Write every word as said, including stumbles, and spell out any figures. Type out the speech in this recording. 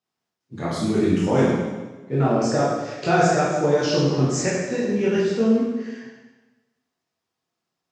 Gab's nur in Träumen? Genau, es gab klar, es gab vorher schon Konzepte in die Richtung.